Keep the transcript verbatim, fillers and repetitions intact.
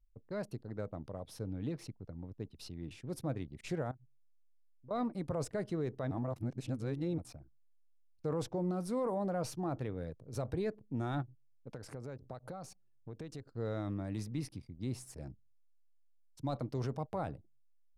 подкасте, когда там про обсценную лексику, там вот эти все вещи. Вот смотрите, вчера бам, и проскакивает по мамрам, начинает заниматься. Что Роскомнадзор, он рассматривает запрет на, так сказать, показ вот этих э, лесбийских и гей-сцен. С матом-то уже попали.